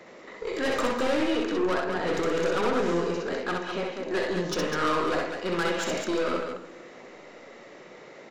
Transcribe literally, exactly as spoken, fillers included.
Like comparing it to what like I do, like, I want to know if like I'm happy, like in general, like am I happier